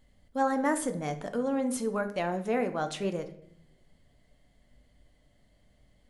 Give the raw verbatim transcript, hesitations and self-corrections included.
Well, I must admit, the Ullerans who work there are very well treated.